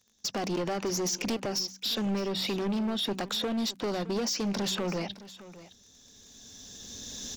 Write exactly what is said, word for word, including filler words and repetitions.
Las variedades descritas son meros sinónimos o taxones todavía sin resolver.